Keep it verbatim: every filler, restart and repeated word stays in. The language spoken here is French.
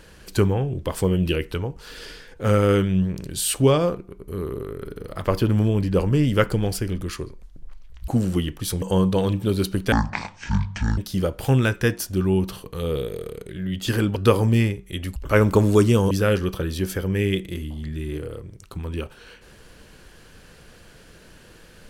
directement, ou parfois même directement, euh, soit, euh, à partir du moment où il dormait, il va commencer quelque chose. Du coup, vous voyez plus en, en, dans, en hypnose de spectacle qui va prendre la tête de l'autre, euh, lui tirer le bras, dormir, et du coup, par exemple, quand vous voyez en visage, l'autre a les yeux fermés et il est, euh, comment dire,